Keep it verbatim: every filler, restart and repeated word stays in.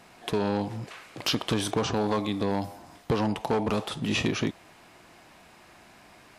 To czy ktoś zgłasza uwagi do porządku obrad dzisiejszej?